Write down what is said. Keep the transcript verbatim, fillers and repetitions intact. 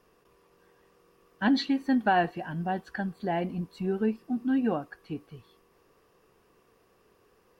Anschließend war er für Anwaltskanzleien in Zürich und New York tätig.